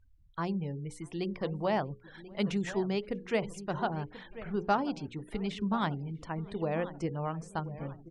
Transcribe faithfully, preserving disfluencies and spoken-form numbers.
I know Missus Lincoln well, and you shall make a dress for her, provided you finish mine in time to wear at dinner on Sunday.